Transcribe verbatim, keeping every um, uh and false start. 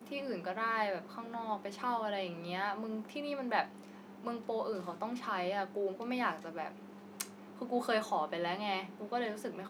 ที่อื่นก็ได้แบบข้างนอกไปเช่าอะไรอย่างเงี้ยมึงที่นี่มันแบบมึงโปรอื่นเขาต้องใช้อ่ะกูก็ไม่อยากจะแบบคือกูเคยขอไปแล้วไงกูก็เลยรู้สึกไม่